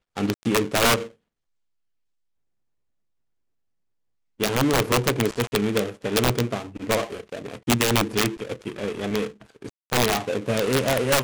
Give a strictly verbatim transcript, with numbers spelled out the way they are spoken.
عند سي ال باور. يعني انا نظرتك من السوشيال ميديا بتكلمك انت عن رايك، يعني اكيد يعني دريك أكيد يعني ثانية واحدة، انت ايه ايه